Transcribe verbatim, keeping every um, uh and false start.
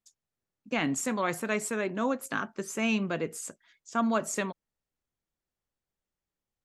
again, similar. I said, I said, I know it's not the same, but it's somewhat similar.